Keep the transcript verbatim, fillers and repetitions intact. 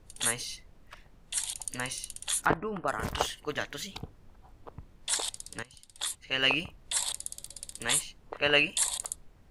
Nice. Nice. Aduh, empat ratus. Kok jatuh sih? Nice. Sekali lagi. Nice. Sekali lagi.